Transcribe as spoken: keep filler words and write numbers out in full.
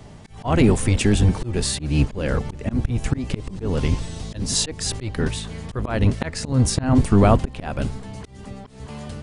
Audio features include a C D player with M P three capability and six speakers, providing excellent sound throughout the cabin.